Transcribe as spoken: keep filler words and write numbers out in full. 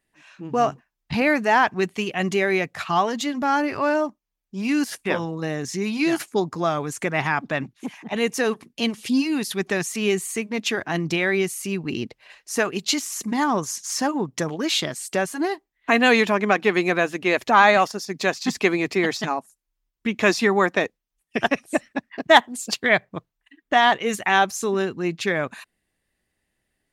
Mm-hmm. Well, pair that with the Undaria collagen body oil. Youthfulness, yeah. youthful yeah. glow is going to happen. And it's uh, infused with Osea's signature Undaria seaweed. So it just smells so delicious, doesn't it? I know you're talking about giving it as a gift. I also suggest just giving it to yourself because you're worth it. that's, that's true. That is absolutely true.